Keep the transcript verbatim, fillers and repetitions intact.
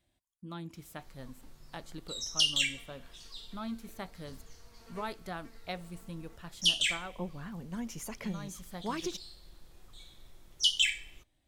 ninety seconds. Actually put a timer on your phone. ninety seconds. Write down everything you're passionate about. Oh wow, in ninety seconds. ninety seconds. Why did you...